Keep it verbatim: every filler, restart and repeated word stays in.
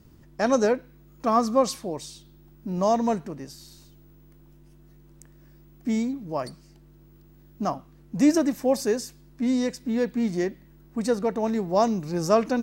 another transverse force normal to this P y. Now, these are the forces P x, P y, P z which has got only one resultant